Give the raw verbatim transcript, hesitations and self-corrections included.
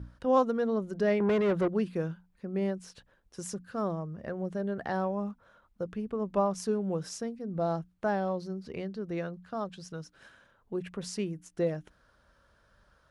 Toward the middle of the day, many of the weaker commenced to succumb, and within an hour the people of Barsoom were sinking by thousands into the unconsciousness which precedes death.